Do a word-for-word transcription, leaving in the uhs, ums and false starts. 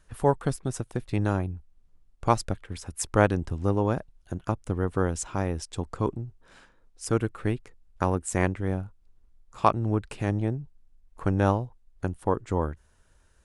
Before Christmas of fifty-nine, prospectors had spread into Lillooet and up the river as high as Chilcotin, Soda Creek, Alexandria, Cottonwood Canyon, Quesnel, and Fort George.